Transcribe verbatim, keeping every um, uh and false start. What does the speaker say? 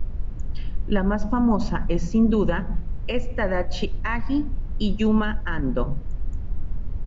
La más famosa es sin duda es Tadashi Agi y Yuma Ando.